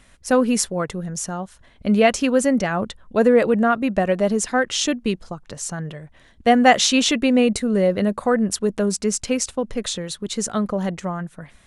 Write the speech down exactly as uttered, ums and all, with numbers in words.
So he swore to himself, and yet he was in doubt whether it would not be better that his heart should be plucked asunder, than that she should be made to live in accordance with those distasteful pictures which his uncle had drawn for him.